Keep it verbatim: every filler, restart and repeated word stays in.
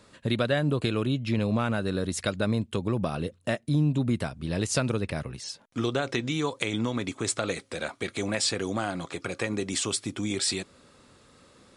ribadendo che l'origine umana del riscaldamento globale è indubitabile. Alessandro De Carolis. Lodate Dio è il nome di questa lettera, perché un essere umano che pretende di sostituirsi